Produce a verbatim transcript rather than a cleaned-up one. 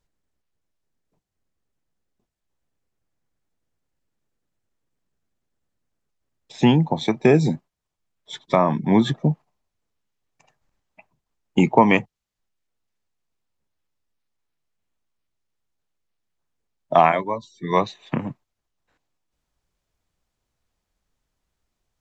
Sim, com certeza. Escutar música e comer. Ah, eu gosto, eu gosto.